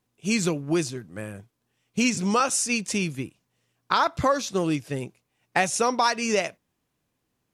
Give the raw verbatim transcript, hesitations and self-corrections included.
he's a wizard, man. He's must-see T V. I personally think, as somebody that